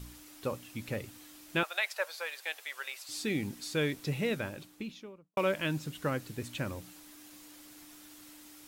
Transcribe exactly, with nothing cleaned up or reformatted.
dot U K. Now, the next episode is going to be released soon, so to hear that, be sure to follow and subscribe to this channel.